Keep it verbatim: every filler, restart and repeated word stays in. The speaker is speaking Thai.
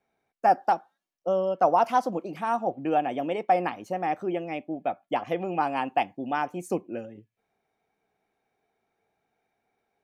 แต่แต่เออแต่ว่าถ้าสมมุติอีก ห้าหก เดือนอะยังไม่ได้ไปไหนใช่ไหมคือยังไงกูแบบอยากให้มึงมางานแต่งกูมากที่สุดเลย